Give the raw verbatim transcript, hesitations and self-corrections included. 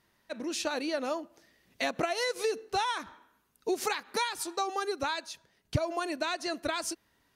é bruxaria, não. É para evitar o fracasso da humanidade, que a humanidade entrasse